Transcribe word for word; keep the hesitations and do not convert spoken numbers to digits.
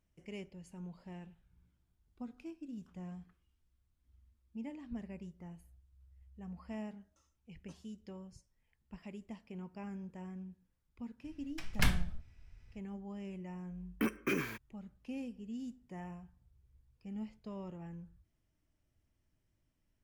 secreto esa mujer. ¿Por qué grita? Mirá las margaritas. La mujer, espejitos, pajaritas que no cantan. ¿Por qué grita? Que no vuelan. ¿Por qué grita? Que no estorban.